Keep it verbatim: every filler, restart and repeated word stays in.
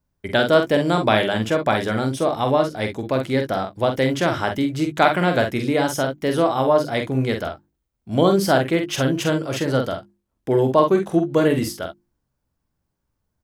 पेटयता तेन्ना बायलांच्या पायजणांचो आवाज आयकुपाक येता वा तेंच्या हातीक जीं कांकणां घातिल्लीं आसात तेजो आवाज आयकूंक येता. मन सारकें छन्न छन्न अशें जाता. पळोवपाकूय खूब बरें दिसता.